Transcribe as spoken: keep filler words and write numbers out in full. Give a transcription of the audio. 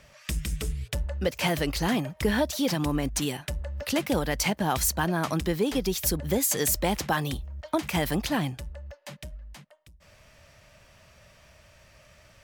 Mit Calvin Klein gehört jeder Moment dir. Klicke oder tappe aufs Banner und bewege dich zu This is Bad Bunny und Calvin Klein.